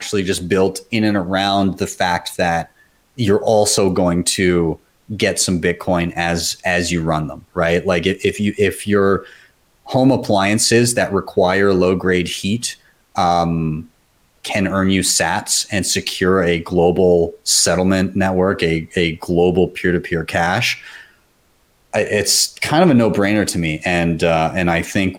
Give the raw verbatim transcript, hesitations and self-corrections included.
actually just built in and around the fact that you're also going to get some Bitcoin as as you run them, right? Like if, if you if your home appliances that require low grade heat um, can earn you sats and secure a global settlement network, a a global peer-to-peer cash, it's kind of a no-brainer to me. And uh, and I think